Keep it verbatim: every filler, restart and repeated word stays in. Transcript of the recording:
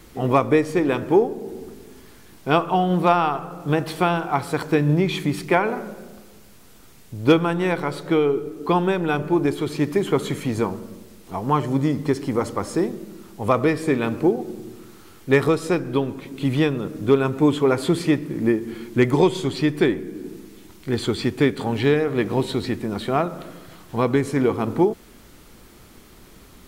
On va baisser l'impôt, on va mettre fin à certaines niches fiscales de manière à ce que quand même l'impôt des sociétés soit suffisant. Alors moi je vous dis qu'est-ce qui va se passer. On va baisser l'impôt, les recettes donc qui viennent de l'impôt sur la société, les, les grosses sociétés, les sociétés étrangères, les grosses sociétés nationales, on va baisser leur impôt.